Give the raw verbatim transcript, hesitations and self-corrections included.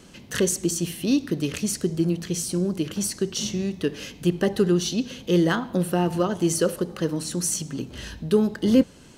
très spécifiques, des risques de dénutrition, des risques de chute, des pathologies. Et là, on va avoir des offres de prévention ciblées. Donc, les